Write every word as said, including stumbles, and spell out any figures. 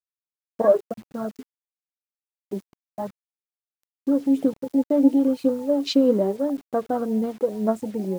Yok işte bu gelişimden şeylerden bakalım nerede nasıl biliyor.